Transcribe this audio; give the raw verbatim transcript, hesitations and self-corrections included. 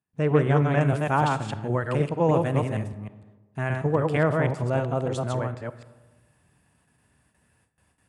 They were young men of fashion who were capable of anything, and who were careful to let others know it.